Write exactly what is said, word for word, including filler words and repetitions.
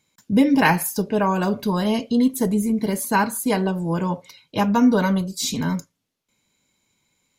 Ben presto però l'autore inizia a disinteressarsi al lavoro e abbandona medicina.